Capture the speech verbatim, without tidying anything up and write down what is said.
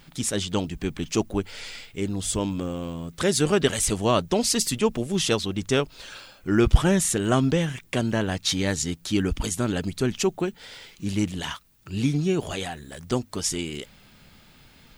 qu'il s'agit donc du peuple Tchokwe. Et nous sommes euh, très heureux de recevoir dans ce studio pour vous, chers auditeurs, le prince Lambert Kandala Chiaze, qui est le président de la mutuelle Tchokwe. Il est de la lignée royale. Donc c'est